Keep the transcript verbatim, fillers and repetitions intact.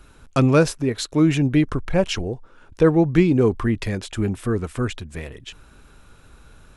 Unless the exclusion be perpetual, there will be no pretense to infer the first advantage.